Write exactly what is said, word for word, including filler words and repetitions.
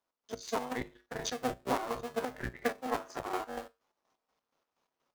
Sassari riceve applauso dalla critica internazionale.